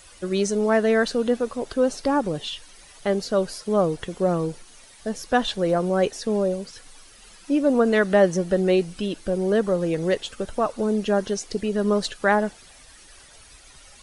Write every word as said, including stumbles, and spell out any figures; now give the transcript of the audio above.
the reason why they are so difficult to establish, and so slow to grow, especially on light soils, even when their beds have been made deep and liberally enriched with what one judges to be the most gratif-